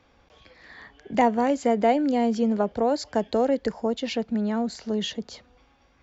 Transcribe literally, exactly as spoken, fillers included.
давай задай мне один вопрос который ты хочешь от меня услышать